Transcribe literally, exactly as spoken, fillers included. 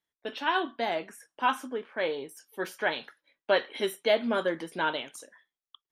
The child begs, possibly prays, for strength, but his dead mother does not answer.